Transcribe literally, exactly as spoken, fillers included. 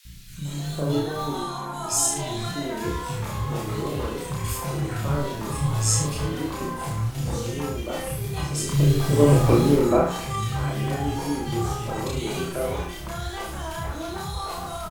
kubyimba